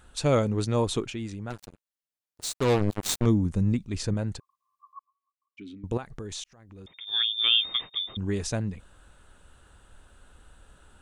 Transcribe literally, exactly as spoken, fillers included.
turn was no such easy matter. The stones were smooth and neatly cemented, and blackberry stragglers and reascending.